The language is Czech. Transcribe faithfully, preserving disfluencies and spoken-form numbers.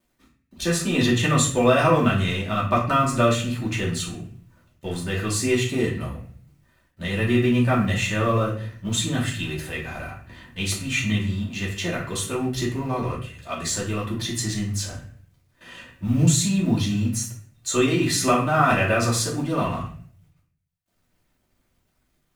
Přesněji řečeno spoléhalo na něj a na patnáct dalších učenců. Povzdechl si ještě jednou. Nejraději by nikam nešel, ale musí navštívit Freghara. Nejspíš neví, že včera k ostrovu připlula loď a vysadila tu tři cizince. Musí mu říct, co jejich slavná rada zase udělala.